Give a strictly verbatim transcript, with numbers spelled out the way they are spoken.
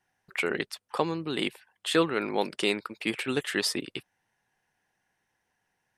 Contrary to common belief, children won't gain computer literacy if